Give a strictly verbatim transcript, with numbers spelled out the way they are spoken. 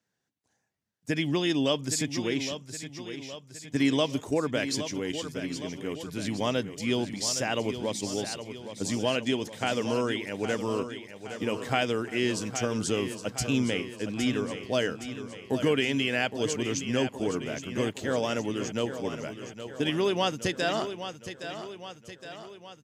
Did he really love the situation? Did he love the quarterback situation that he was going to go to? Does he want to deal, be saddled with Russell Wilson? Does he want to deal with Kyler Murray and whatever, you know, Kyler is in terms of a teammate, a leader, a player? Or go to Indianapolis where there's no quarterback? Or go to Carolina where there's no quarterback? Did he really want to take that on?